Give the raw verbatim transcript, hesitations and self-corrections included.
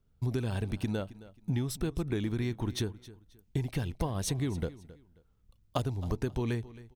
മുതൽ ആരംഭിക്കുന്ന news paper ഡെലിവറിയെക്കുറിച്ച് എനിക്ക് അല്പം ആശങ്കയുണ്ട്. അത് മുമ്പത്തെ പോലെ